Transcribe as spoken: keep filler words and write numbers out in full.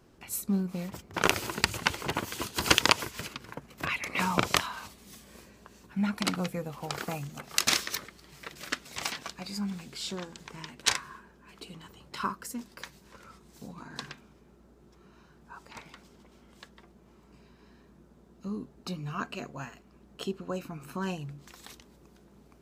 smoother. I don't know. I'm not going to go through the whole thing, but I just want to make sure that uh, I do nothing toxic or... Okay. Oh, do not get wet. Keep away from flame.